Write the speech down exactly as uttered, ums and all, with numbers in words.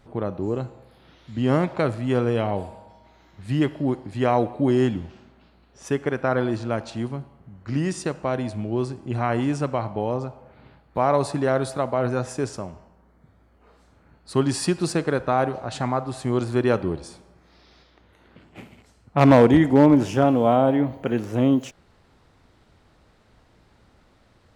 procuradora, Bianca Via Leal, Via Vial Coelho, secretária legislativa, Glícia Paris Mose e Raíza Barbosa, para auxiliar os trabalhos dessa sessão. Solicito o secretário a chamada dos senhores vereadores. Amaury Gomes Januário, presente.